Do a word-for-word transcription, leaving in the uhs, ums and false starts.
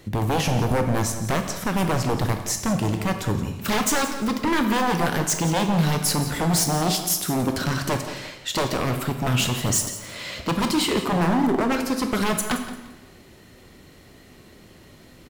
Bewegung geworden ist, das verrät lo direkt Angelika Tobi. Freizeit wird immer weniger als Gelegenheit zum bloßen Nichtstun betrachtet, stellte Alfred Marshall fest. Der britische Ökonom beobachtete bereits ab